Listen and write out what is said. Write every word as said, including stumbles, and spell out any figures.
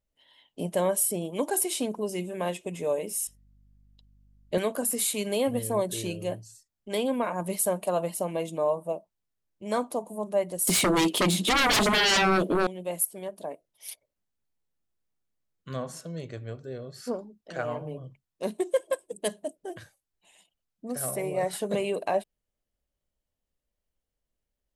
Então, assim, nunca assisti, inclusive, o Mágico de Oz. Eu nunca assisti nem a versão Meu antiga, Deus. nem uma, a versão, aquela versão mais nova. Não tô com vontade de assistir Wicked. De verdade, não é um, um universo que me atrai. Nossa, amiga, meu Deus. Hum, É, amigo. Calma, Não sei, calma. acho meio. Acho